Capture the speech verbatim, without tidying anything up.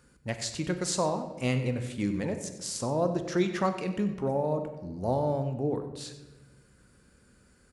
Next, he took a saw and in a few minutes sawed the tree trunk into broad, long boards.